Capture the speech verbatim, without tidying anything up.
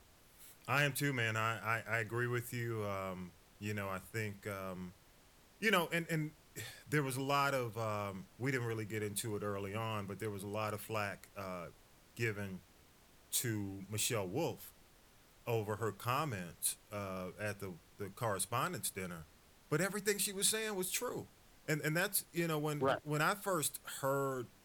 I am too, man. I, I, I agree with you. Um, you know, I think, um, you know, and, and there was a lot of, um, we didn't really get into it early on, but there was a lot of flack uh, given to Michelle Wolf over her comments uh, at the, the correspondence dinner. But everything she was saying was true. And, and that's, you know, when, Right. when I first heard